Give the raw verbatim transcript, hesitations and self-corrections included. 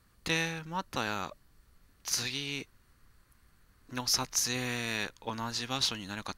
で、また次の撮影、同じ場所になるか